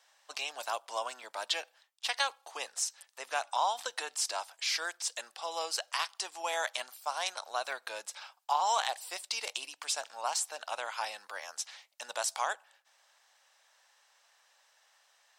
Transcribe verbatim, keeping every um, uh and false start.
game without blowing your budget? Check out Quince. They've got all the good stuff, shirts and polos, activewear, and fine leather goods, all at fifty to eighty percent less than other high-end brands. And the best part?